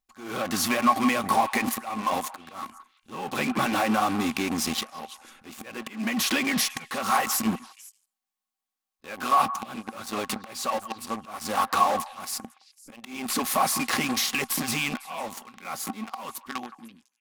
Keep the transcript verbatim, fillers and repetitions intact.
Gehört, es wäre noch mehr Grog in Flammen aufgegangen. So bringt man eine Armee gegen sich auf. Ich werde den Menschling in Stücke reißen. Der Grabwandler sollte besser auf unsere Berserker aufpassen. Wenn die ihn zu fassen kriegen, schlitzen sie ihn auf und lassen ihn ausbluten.